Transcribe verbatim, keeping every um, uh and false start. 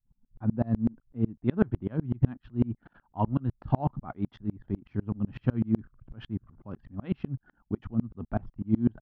And then in the other video, you can actually, I'm going to talk about each of these features. I'm going to show you, especially for flight simulation, which one's the best to use